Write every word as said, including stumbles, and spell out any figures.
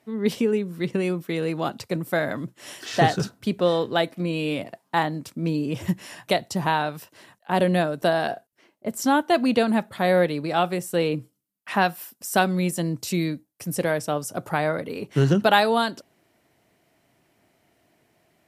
really, really, really want to confirm that people like me and me get to have, I don't know, the, it's not that we don't have priority. We obviously have some reason to consider ourselves a priority. Mm-hmm. But I want